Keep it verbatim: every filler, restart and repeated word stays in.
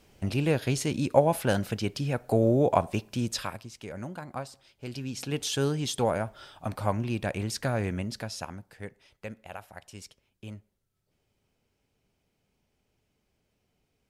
en lille ridse i overfladen, fordi de her gode og vigtige, tragiske, og nogle gange også heldigvis lidt søde historier om kongelige, der elsker øh, mennesker samme køn, dem er der faktisk en